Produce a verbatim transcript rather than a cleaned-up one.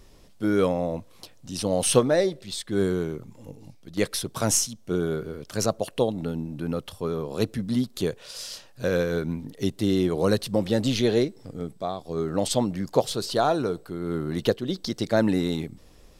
peu en, disons, en sommeil, puisque on peut dire que ce principe euh, très important de, de notre République euh, était relativement bien digéré euh, par euh, l'ensemble du corps social, que les catholiques, qui étaient quand même les